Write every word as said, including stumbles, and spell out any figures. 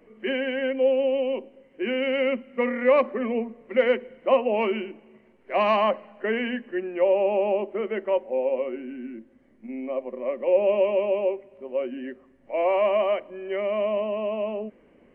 Вину истряхнул плеть долой, тяжкий гнет вековой на врагов своих поднял.